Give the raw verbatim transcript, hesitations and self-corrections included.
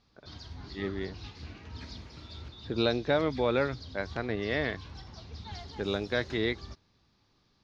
ये भी है। श्रीलंका में बॉलर ऐसा नहीं है। श्रीलंका के एक